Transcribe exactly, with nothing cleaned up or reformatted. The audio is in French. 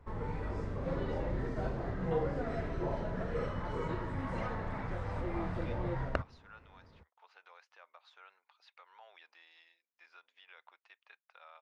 Barcelone, ouais, si tu me conseilles de rester à Barcelone principalement, ou il y a des, des autres villes à côté, peut-être à